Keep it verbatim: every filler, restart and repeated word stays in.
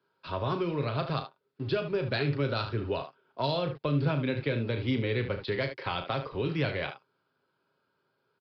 ہوا میں اڑ رہا تھا جب میں بینک میں داخل ہوا اور پندرہ منٹ کے اندر ہی میرے بچے کا کھاتہ کھول دیا گیا۔